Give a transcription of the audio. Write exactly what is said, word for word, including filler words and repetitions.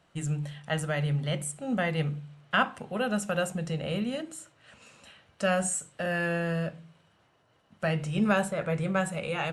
diesem, also bei dem letzten, bei dem Up, oder? Das war das mit den Aliens. Das, äh, bei denen war es ja, bei dem war es ja eher